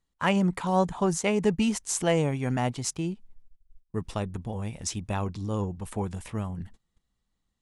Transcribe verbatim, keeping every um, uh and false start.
"I am called Jose the Beast Slayer, your majesty," replied the boy as he bowed low before the throne.